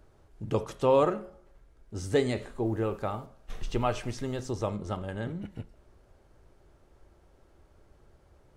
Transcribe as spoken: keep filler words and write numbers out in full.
Doktor Zdeněk Koudelka. Ještě máš, myslím, něco za, za jménem?